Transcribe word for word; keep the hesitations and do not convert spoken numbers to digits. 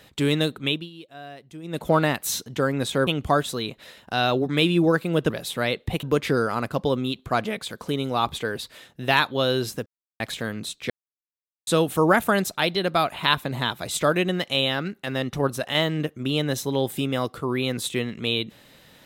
doing the maybe uh, doing the cornets during the serving parsley, uh, maybe working with the wrist, right? Pick butcher on a couple of meat projects or cleaning lobsters. That was the extern's job. So for reference, I did about half and half. I started in the A M, and then towards the end, me and this little female Korean student made